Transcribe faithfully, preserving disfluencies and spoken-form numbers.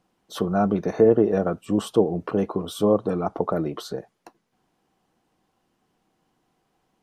Tsunami de heri era justo un precursor del apocalypse.